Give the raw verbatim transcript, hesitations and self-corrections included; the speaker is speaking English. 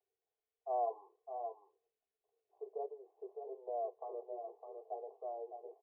Um, um, so Debbie, is that in the final, uh, final, final size?